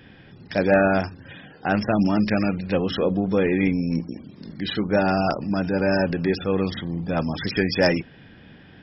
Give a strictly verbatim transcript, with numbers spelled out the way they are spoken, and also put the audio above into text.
kaga an samu an tanar da wasu abubuwa irin shuga madara da dai sauransu ga masu shan shayi